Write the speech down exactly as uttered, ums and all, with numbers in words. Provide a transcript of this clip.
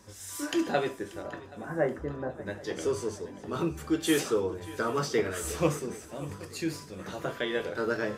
すぐ食べてさ、まだいけんなってなっちゃうから。そうそうそう、満腹中枢をね騙していかないと。そうそうそう、満腹中枢との戦いだから。戦い。